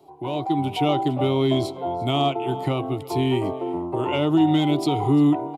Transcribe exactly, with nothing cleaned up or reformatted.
Welcome to Chuck and Billy's Not Your Cup of Tea, where every minute's a hoot